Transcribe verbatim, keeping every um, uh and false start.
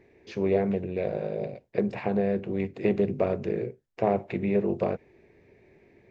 ويعمل آه، امتحانات ويتقبل بعد تعب كبير وبعد